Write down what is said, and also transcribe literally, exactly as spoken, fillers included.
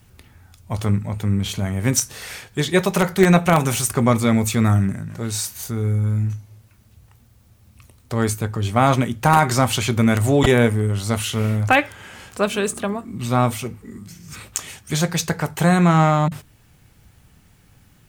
o tym, o tym myślenie. Więc wiesz, ja to traktuję naprawdę wszystko bardzo emocjonalnie. To jest... Yy... To jest jakoś ważne i tak zawsze się denerwuję, wiesz, zawsze... Tak? Zawsze jest trema? Zawsze. Wiesz, jakaś taka trema...